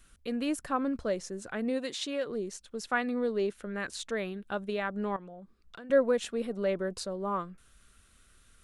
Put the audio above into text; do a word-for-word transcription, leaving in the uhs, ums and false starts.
In these commonplaces, I knew that she, at least, was finding relief from that strain of the abnormal, under which we had labored so long.